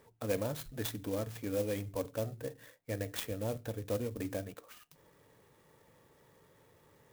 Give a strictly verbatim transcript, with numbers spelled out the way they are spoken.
además de situar ciudades importantes y anexionar territorios británicos.